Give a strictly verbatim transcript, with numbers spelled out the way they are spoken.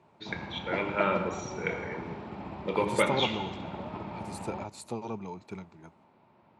نفسك تشتغلها بس يعني ما هتستغرب توفقتش؟ لو قلت هتست... هتستغرب لو قلت لك بجد.